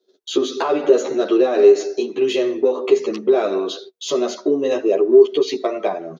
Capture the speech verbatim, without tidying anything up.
Sus hábitats naturales incluyen bosques templados, zonas húmedas de arbustos y pantanos.